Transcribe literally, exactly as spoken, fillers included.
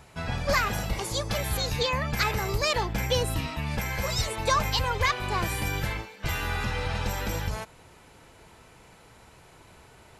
Flash, as you can see here, I'm a little busy. Please don't interrupt us.